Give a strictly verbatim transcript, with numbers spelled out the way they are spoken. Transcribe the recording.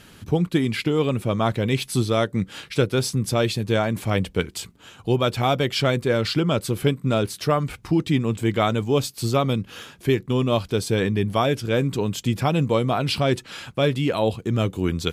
Punkte ihn stören, vermag er nicht zu sagen, stattdessen zeichnet er ein Feindbild. Robert Habeck scheint er schlimmer zu finden als Trump, Putin und vegane Wurst zusammen. Fehlt nur noch, dass er in den Wald rennt und die Tannenbäume anschreit, weil die auch immer grün sind.